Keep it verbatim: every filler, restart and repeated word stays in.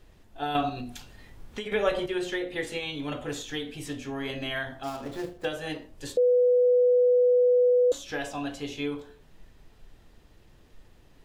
Um, think of it like you do a straight piercing. You want to put a straight piece of jewelry in there. Um, it just doesn't just stress on the tissue.